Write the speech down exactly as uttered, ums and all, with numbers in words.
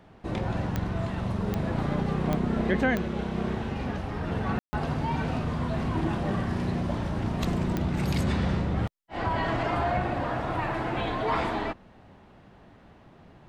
Oh, your turn.